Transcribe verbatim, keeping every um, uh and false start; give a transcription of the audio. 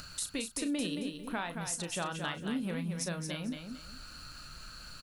"Speak to me," cried Mister John Knightley, hearing his own name.